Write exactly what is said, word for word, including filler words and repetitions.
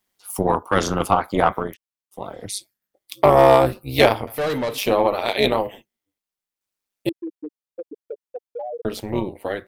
for president of hockey operations Flyers. Uh, yeah, very much so. And I, you know, move right.